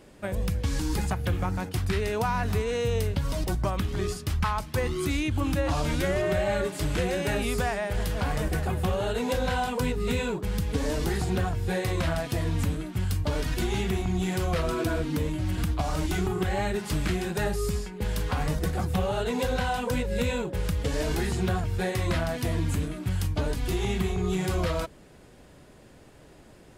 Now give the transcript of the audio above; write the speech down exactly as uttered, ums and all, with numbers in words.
C'est ça fait pas quitter aller. Au bon plus appétit pour me déchirer. Are you ready to hear this? I think I'm falling in love with you. There is nothing I can do but giving you all of me. Are you ready to hear this? I think I'm falling in love with you. There is nothing I can do but giving you all.